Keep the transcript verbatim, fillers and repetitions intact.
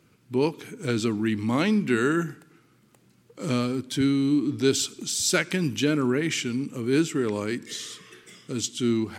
book as a reminder uh, to this second generation of Israelites as to